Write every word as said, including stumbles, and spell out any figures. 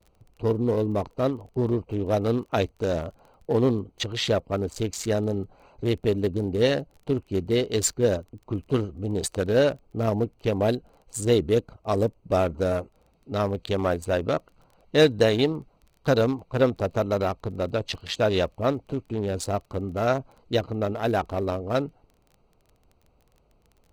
torunu olmaktan gurur duyganın ayttı. Onun çıkış yapkanı seksiyonun rehberliginde Türkiye'de eski Kültür Ministeri Namık Kemal Zeybek alıp vardı. Namık Kemal Zeybek her daim Kırım, Kırım Tatarları hakkında da çıkışlar yapan, Türk dünyası hakkında yakından alakalangan